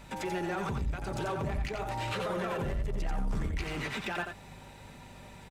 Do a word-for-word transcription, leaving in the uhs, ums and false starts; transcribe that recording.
Feeling low, about to blow back up. Here I never let the doubt creep in. Gotta